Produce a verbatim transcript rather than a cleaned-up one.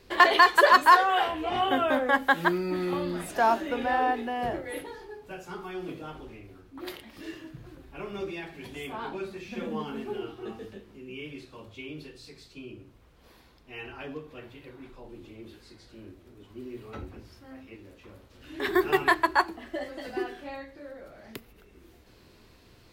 mm. Stop the madness. That's not my only doppelganger. I don't know the actor's name. There was this show on in, uh, uh, in the eighties called James at sixteen. And I looked like, everybody called me James at sixteen. It was really annoying because I hated that show. Um, was it about a character or?